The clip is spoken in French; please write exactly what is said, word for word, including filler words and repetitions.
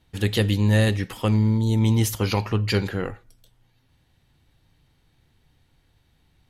de cabinet du Premier ministre Jean-Claude Juncker.